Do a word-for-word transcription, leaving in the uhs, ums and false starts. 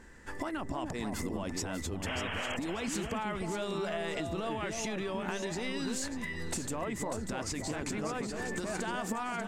Why not pop into the White Sands Hotel? The Oasis Bar and Grill uh, is below our studio, and it is to die for. That's exactly right. The staff are